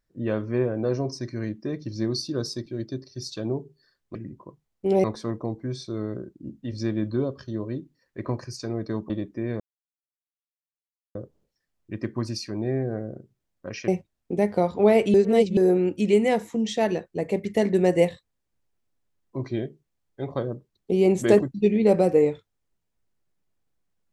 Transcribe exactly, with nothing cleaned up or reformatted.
il y avait un agent de sécurité qui faisait aussi la sécurité de Cristiano, lui, quoi. Ouais. Donc sur le campus, euh, il, il faisait les deux a priori, et quand Cristiano était au il était, euh, il était positionné euh, bah, chez Ouais, d'accord. Ouais, il, il, euh, il est né à Funchal, la capitale de Madère. Ok, incroyable. Et il y a une Bah statue écoute, de lui là-bas d'ailleurs.